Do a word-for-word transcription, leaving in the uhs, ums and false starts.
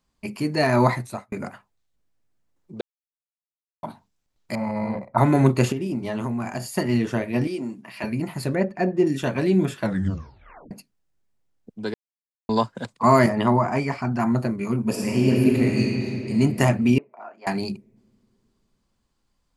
كده واحد صاحبي بقى. آه هم منتشرين، يعني هم اساسا اللي شغالين خريجين حسابات قد اللي شغالين مش خريجين. بجد والله. اه يعني هو اي حد عامه بيقول، بس هي الفكره ايه؟ ان انت بيبقى يعني